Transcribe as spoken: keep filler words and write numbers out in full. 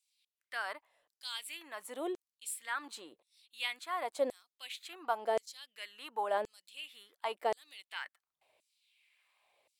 तर काझी नजरुल इस्लामजी यांच्या रचना पश्चिम बंगालच्या गल्ली बोळांमध्येही ऐकायला मिळतात.